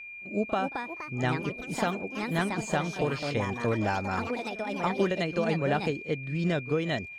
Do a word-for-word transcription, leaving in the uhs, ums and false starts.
upa ng isang ng isang porsyento lamang. Ang ulat na ito ay mula kay Edwina Goynan